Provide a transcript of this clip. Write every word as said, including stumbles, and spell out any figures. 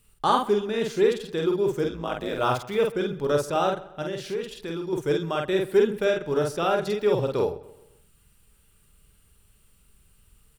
આ ફિલ્મે શ્રેષ્ઠ તેલુગુ ફિલ્મ માટે રાષ્ટ્રીય ફિલ્મ પુરસ્કાર અને શ્રેષ્ઠ તેલુગુ ફિલ્મ માટે ફિલ્મફેર પુરસ્કાર જીત્યો હતો.